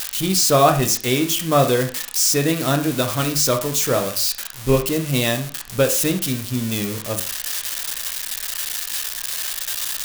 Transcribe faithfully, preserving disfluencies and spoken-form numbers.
he saw his aged mother sitting under the honeysuckle trellis, book in hand, but thinking he knew of